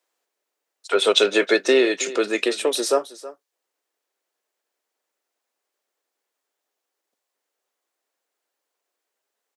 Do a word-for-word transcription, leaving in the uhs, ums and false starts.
Tu vas sur ChatGPT et tu poses des questions, c'est ça?